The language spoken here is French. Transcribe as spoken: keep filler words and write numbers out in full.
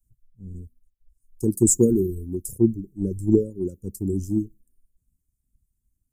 Euh, quel que soit le, le trouble, la douleur ou la pathologie,